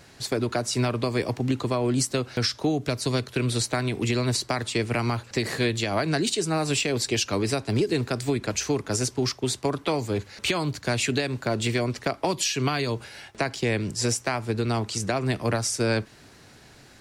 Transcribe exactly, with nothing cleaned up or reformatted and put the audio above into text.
Ministerstwo Edukacji Narodowej opublikowało listę szkół, placówek, którym zostanie udzielone wsparcie w ramach tych działań. Na liście znalazły się ełckie szkoły, zatem jedynka, dwójka, czwórka, zespół szkół sportowych, piątka, siódemka, dziewiątka otrzymają takie zestawy do nauki zdalnej oraz